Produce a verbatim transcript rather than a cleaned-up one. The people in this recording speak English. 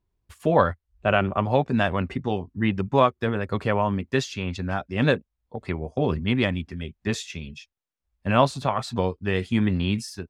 before, that I'm, I'm hoping that when people read the book, they're like, okay, well, I'll make this change. And that at the end of, okay, well, holy, maybe I need to make this change. And it also talks about the human needs to,